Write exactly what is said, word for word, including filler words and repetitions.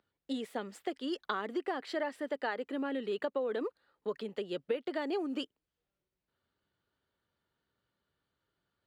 ఈ సంస్థకి ఆర్థిక అక్షరాస్యత కార్యక్రమాలు లేకపోవడం ఒకింత ఎబ్బెట్టుగానే ఉంది.